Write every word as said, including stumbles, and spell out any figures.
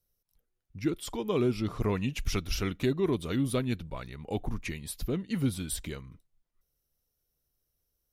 Dziecko należy chronić przed wszelkiego rodzaju zaniedbaniem, okrucieństwem i wyzyskiem.